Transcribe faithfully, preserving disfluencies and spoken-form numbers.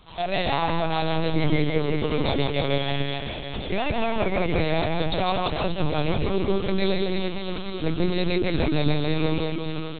చాలా